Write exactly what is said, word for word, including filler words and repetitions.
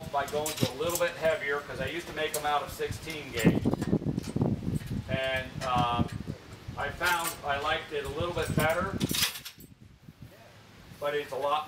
by going to a little bit heavier, because I used to make them out of sixteen gauge. And um, I found I liked it a little bit better, but it's a lot